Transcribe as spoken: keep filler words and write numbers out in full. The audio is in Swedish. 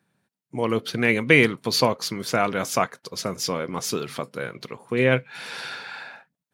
måla upp sin egen bild på saker som vi aldrig har sagt. Och sen så är man sur för att det inte då sker.